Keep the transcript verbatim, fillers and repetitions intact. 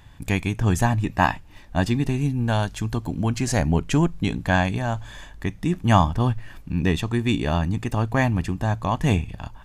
cái cái thời gian hiện tại. À, chính vì thế thì uh, chúng tôi cũng muốn chia sẻ một chút những cái uh, cái tip nhỏ thôi để cho quý vị uh, những cái thói quen mà chúng ta có thể uh,